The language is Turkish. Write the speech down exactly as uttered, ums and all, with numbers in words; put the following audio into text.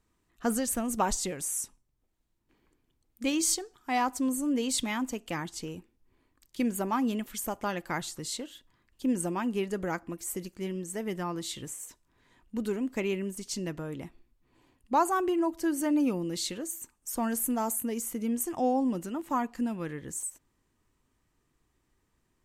Hazırsanız başlıyoruz. Değişim, hayatımızın değişmeyen tek gerçeği. Kimi zaman yeni fırsatlarla karşılaşır, kimi zaman geride bırakmak istediklerimizle vedalaşırız. Bu durum kariyerimiz için de böyle. Bazen bir nokta üzerine yoğunlaşırız, sonrasında aslında istediğimizin o olmadığının farkına varırız.